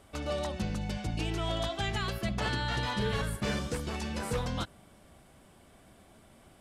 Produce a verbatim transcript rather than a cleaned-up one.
Y no lo dejas secar.